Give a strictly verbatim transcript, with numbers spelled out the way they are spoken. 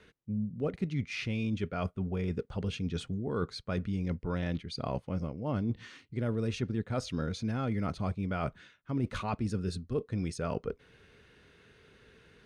what could you change about the way that publishing just works by being a brand yourself? Well, I thought, one, you can have a relationship with your customers. Now you're not talking about how many copies of this book can we sell, but